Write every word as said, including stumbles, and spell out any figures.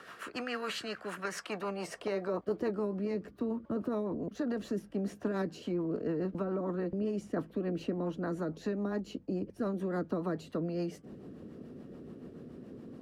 i miłośników Beskidu Niskiego do tego obiektu, no to przede wszystkim stracił walory miejsca, w którym się można zatrzymać i chcąc uratować to miejsce.